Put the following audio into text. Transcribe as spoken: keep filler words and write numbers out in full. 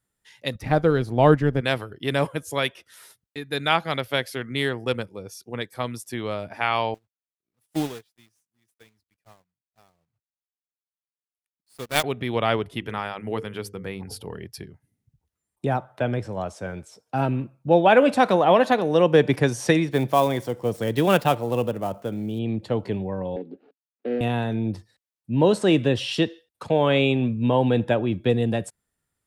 and Tether is larger than ever. You know, it's like it, the knock-on effects are near limitless when it comes to uh, how foolish these these things become. Um, so that would be what I would keep an eye on more than just the main story too. Yeah, that makes a lot of sense. Um, well, why don't we talk? A, I want to talk a little bit because Sadie's been following it so closely. I do want to talk a little bit about the meme token world and mostly the shitcoin moment that we've been in. That's